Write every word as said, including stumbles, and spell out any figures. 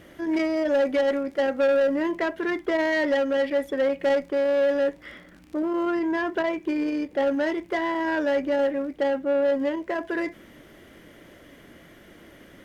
Mėla gerutė baloninka prūtelė, mažas sveikatėlės. Ui, nabagyta martelė, gerutė baloninka prūtelė.